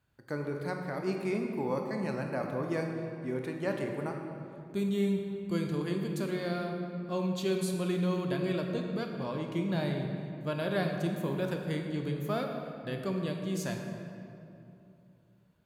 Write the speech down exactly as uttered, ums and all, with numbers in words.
cần được tham khảo ý kiến của các nhà lãnh đạo thổ dân dựa trên giá trị của nó. Tuy nhiên, quyền thủ hiến Victoria, ông James Merlino đã ngay lập tức bác bỏ ý kiến này và nói rằng chính phủ đã thực hiện nhiều biện pháp để công nhận di sản.